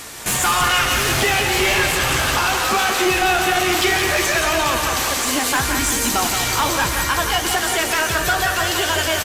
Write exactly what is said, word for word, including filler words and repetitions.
Satu di sisi bawah. Aura akan kehabisan hasil karakter Thunder kali ini dengan